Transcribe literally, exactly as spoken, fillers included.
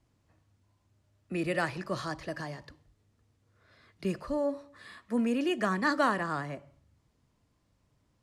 मेरे राहिल को हाथ लगाया तो देखो, वो मेरे लिए गाना गा रहा है।